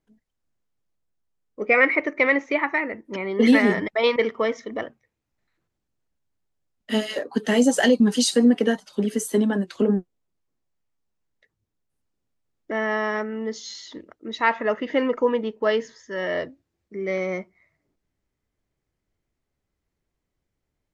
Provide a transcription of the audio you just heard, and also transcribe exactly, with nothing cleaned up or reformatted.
وكمان حتة كمان السياحة فعلا، يعني ان احنا قوليلي. نبين الكويس في البلد. آه كنت عايزة أسألك، مفيش فيلم كده هتدخليه في السينما ندخله؟ آه، مش مش عارفة لو في فيلم كوميدي كويس آه، ل...